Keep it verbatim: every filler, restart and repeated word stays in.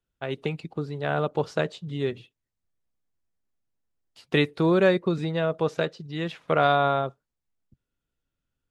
Aí tem que cozinhar ela por sete dias. Tritura e cozinha ela por sete dias pra